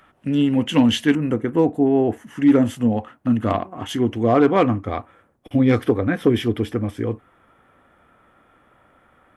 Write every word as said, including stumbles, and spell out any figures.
にもちろんしてるんだけど、こう、フリーランスの何か仕事があれば、なんか翻訳とかね、そういう仕事してますよ。